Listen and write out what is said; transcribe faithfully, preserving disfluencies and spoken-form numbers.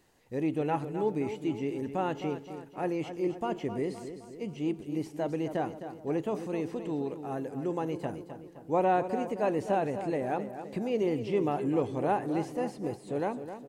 Irridu naħdmu biex tiġi il-paċi għaliex il-paċi biss iġġib l-istabilità u li toffri futur għall-umanità. Wara kritika li saret leha, kmieni l-ġimgħa l-oħra l-istess Metsola